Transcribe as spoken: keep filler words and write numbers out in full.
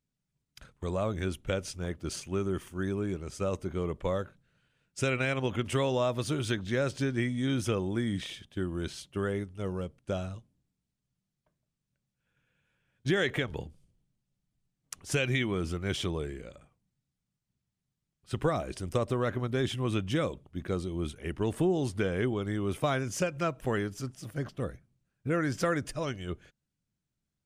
for allowing his pet snake to slither freely in a South Dakota park. Said an animal control officer suggested he use a leash to restrain the reptile. Jerry Kimball said he was initially uh, surprised and thought the recommendation was a joke because it was April Fool's Day when he was fine. It's setting up for you. It's, it's a fake story. It's already, it's already telling you